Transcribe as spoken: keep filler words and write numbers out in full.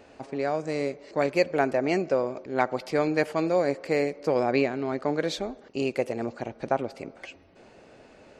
Afiliados de cualquier planteamiento, la cuestión de fondo es que todavía no hay congreso y que tenemos que respetar los tiempos.